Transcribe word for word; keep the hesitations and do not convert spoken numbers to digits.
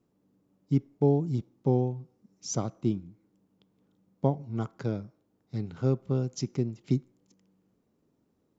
Epok Epok Sardin, Pork Knuckle and Herbal Chicken Feet